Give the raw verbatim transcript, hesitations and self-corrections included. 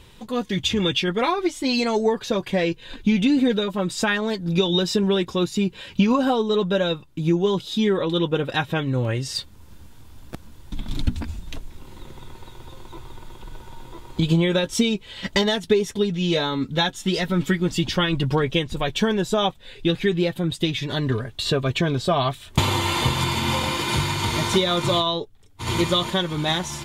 I'll go through too much here, but obviously, you know, it works okay. You do hear, though, if I'm silent, you'll listen really closely. You will have a little bit of, you will hear a little bit of F M noise. You can hear that, see? And that's basically the, um, that's the F M frequency trying to break in. So if I turn this off, you'll hear the F M station under it. So if I turn this off, and see how it's all, it's all kind of a mess?